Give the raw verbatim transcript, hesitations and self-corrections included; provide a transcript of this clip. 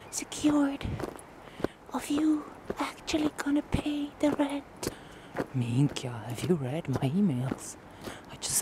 secured of you actually gonna pay the rent. Minka, have you read my emails? I just